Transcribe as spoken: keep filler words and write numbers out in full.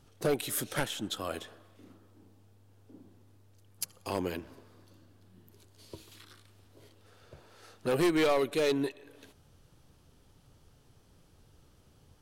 Thank you for Passiontide. Amen. Now here we are again